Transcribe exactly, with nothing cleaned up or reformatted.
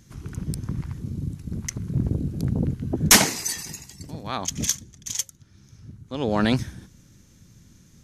Oh, wow. Little warning.